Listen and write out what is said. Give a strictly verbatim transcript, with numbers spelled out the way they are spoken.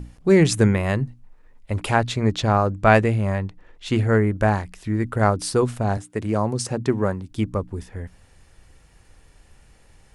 "Where's the man?" And catching the child by the hand, she hurried back through the crowd so fast that he almost had to run to keep up with her.